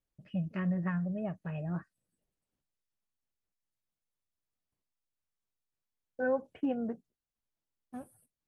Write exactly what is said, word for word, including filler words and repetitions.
เห็นการเดินทางก็ไม่อยากไปแล้วอ่ะแล้วพิมพ์